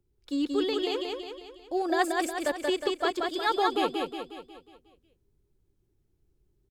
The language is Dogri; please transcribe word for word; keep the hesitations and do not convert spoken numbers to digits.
की भुल्ली गे? हून अस इस तत्ती धुप्पा च कि'यां बौह्गे?